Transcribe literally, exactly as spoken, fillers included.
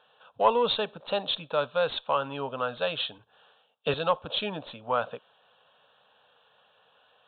while also potentially diversifying the organisation, is an opportunity worth it.